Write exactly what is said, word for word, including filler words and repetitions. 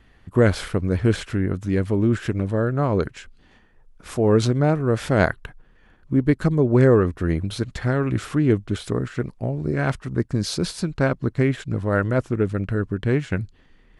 digress from the history of the evolution of our knowledge. For, as a matter of fact, we become aware of dreams entirely free of distortion only after the consistent application of our method of interpretation